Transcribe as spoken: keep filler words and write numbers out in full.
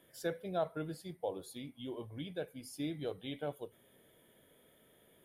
Accepting our privacy policy, you agree that we save your data for